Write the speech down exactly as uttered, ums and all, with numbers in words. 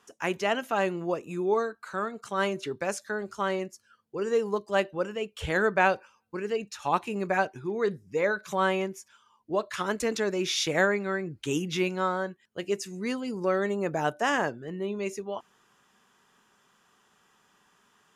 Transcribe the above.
identifying what your current clients, your best current clients, what do they look like? What do they care about? What are they talking about? Who are their clients? What content are they sharing or engaging on? Like, it's really learning about them. And then you may say, well,